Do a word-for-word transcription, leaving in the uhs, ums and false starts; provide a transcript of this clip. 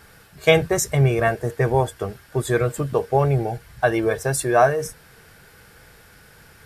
Gentes emigrantes de Boston pusieron su topónimo a diversas ciudades.